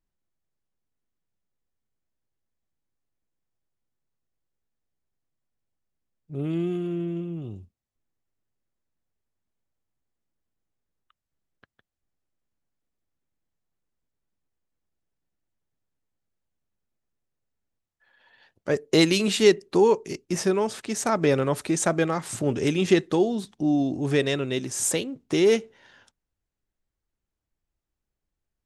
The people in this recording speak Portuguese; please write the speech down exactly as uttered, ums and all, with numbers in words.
Hum, mas ele injetou, i- isso eu não fiquei sabendo, eu não fiquei sabendo a fundo. Ele injetou os- o, o veneno nele sem ter.